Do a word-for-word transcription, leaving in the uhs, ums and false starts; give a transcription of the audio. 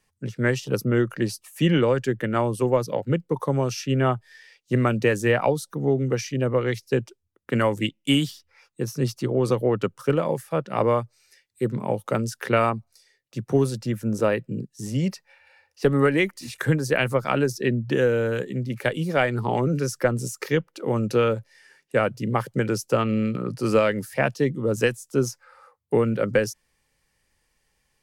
Und ich möchte, dass möglichst viele Leute genau sowas auch mitbekommen aus China. Jemand, der sehr ausgewogen über China berichtet, genau wie ich, jetzt nicht die rosarote Brille aufhat, aber eben auch ganz klar die positiven Seiten sieht. Ich habe überlegt, ich könnte es ja einfach alles in, äh, in die K I reinhauen, das ganze Skript. Und äh, ja, die macht mir das dann sozusagen fertig, übersetzt es und am besten